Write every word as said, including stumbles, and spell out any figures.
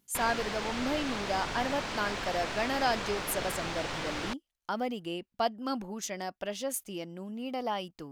ಸಾವಿರದ ಒಂಬೈನೂರ ಅರವತ್ತ್ನಾಲ್ಕರ ಗಣರಾಜ್ಯೋತ್ಸವ ಸಂದರ್ಭದಲ್ಲಿ ಅವರಿಗೆ ಪದ್ಮಭೂಷಣ ಪ್ರಶಸ್ತಿಯನ್ನು ನೀಡಲಾಯಿತು.